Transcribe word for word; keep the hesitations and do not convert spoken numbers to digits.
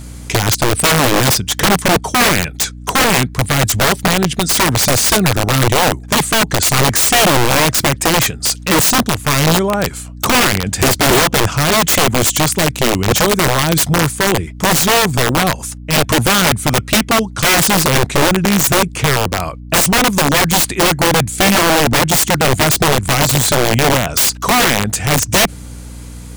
Cast and the following message come from Corient. Corient provides wealth management services centered around you. They focus on exceeding your expectations and simplifying your life. Corient has been helping high achievers just like you enjoy their lives more fully, preserve their wealth, and provide for the people, causes, and communities they care about. As one of the largest integrated fee-only registered investment advisors in the U S, Corient has deep